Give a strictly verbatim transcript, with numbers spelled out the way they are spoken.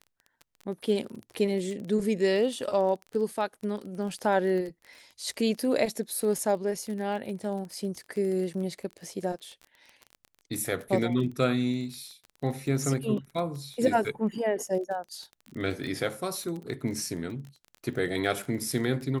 uma pequena, pequenas dúvidas, ou pelo facto de não, de não estar eh, escrito, esta pessoa sabe lecionar, então sinto que as minhas capacidades Isso é porque ainda podem. não tens confiança naquilo Sim, que fazes. Isso exato, é- confiança, exato. Mas isso é fácil, é conhecimento. Tipo, é ganhares conhecimento e não